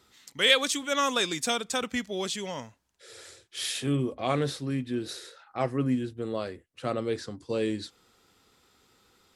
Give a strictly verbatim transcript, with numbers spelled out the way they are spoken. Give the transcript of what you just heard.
But yeah, what you been on lately? Tell the tell the people what you on. Shoot, honestly, just I've really just been like trying to make some plays.